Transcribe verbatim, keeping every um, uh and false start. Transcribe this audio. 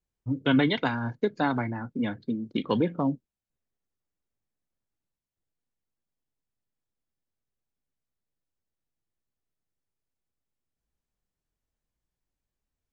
Gần đây nhất là tiếp ra bài nào chị nhỉ? Chị, chị có biết không?